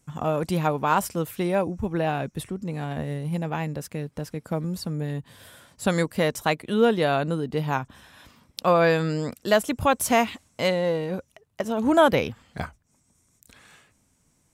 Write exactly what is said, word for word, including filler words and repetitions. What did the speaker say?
Og de har jo varslet flere upopulære beslutninger øh, hen ad vejen, der skal, der skal komme, som, øh, som jo kan trække yderligere ned i det her. Og øh, lad os lige prøve at tage øh, altså hundrede dage. Ja.